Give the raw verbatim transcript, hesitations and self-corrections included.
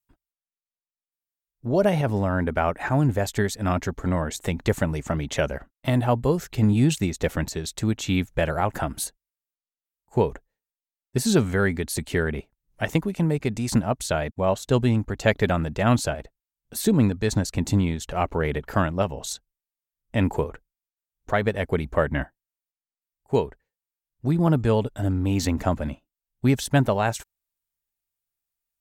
What I have learned about how investors and entrepreneurs think differently from each other, and how both can use these differences to achieve better outcomes. Quote, "This is a very good security. I think we can make a decent upside while still being protected on the downside, assuming the business continues to operate at current levels." End quote. Private equity partner. Quote, "We want to build an amazing company. We have spent the last